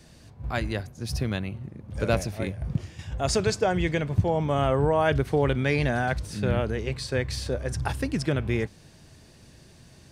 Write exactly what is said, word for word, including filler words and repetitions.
I, yeah, there's too many, but that's a few. Okay. Uh, so this time you're going to perform uh, right before the main act, mm. uh, the X six. Uh, it's, I think it's going to be a